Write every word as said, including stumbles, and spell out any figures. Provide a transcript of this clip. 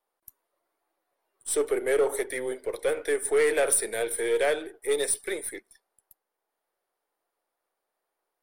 Su primer objetivo importante fue el Arsenal Federal en Springfield.